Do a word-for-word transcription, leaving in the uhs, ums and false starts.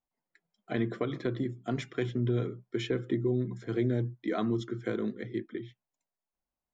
Eine qualitativ ansprechende Beschäftigung verringert die Armutsgefährdung erheblich.